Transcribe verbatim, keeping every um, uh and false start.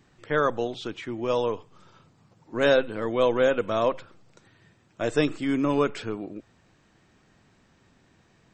parables that you well read or well read about. I think you know it